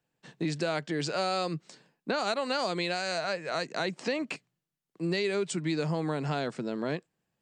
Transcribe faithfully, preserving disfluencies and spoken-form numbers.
these doctors. Um, no, I don't know. I mean, I, I, I, I think Nate Oates would be the home run hire for them, right?